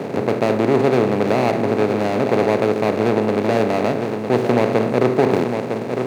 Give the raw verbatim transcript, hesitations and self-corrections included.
പ്പെട്ട ദുരൂഹതയൊന്നുമില്ല, ആത്മഹത്യ തന്നെയാണ്, കൊലപാതക സാധ്യതയൊന്നുമില്ല എന്നാണ് പോസ്റ്റ്മോർട്ടം റിപ്പോർട്ടിൽ